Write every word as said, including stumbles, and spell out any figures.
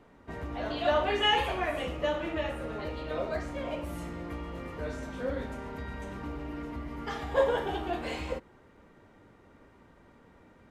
Don't, don't be messing with me. Don't be messing with me. And you don't wear sticks. That's the truth.